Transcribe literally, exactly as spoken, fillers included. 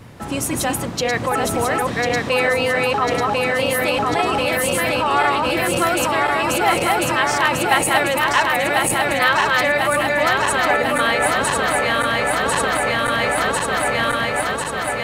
If you suggested Jared Gordon fourth, or Jared Barry, or Paul Barry, or Barry, Carl, even poster, hashtag best ever, ever, best ever now, Jared Gordon fourth, Jordan Mize,